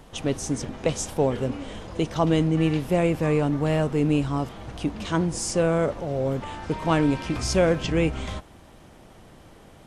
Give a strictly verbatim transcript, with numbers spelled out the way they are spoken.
Medicines are best for them. They come in, they may be very, very unwell, they may have acute cancer or requiring acute surgery.